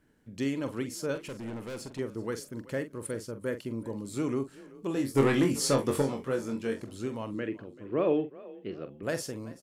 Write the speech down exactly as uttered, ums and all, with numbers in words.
Dean of Research at the University of the Western Cape, Professor Bheki Mngomezulu, believes the release of the former President Jacob Zuma on medical parole is a blessing